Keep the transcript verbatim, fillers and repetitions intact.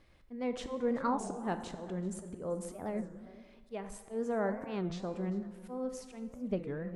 And their children also have children, said the old sailor. Yes, those are our grandchildren, full of strength and vigor,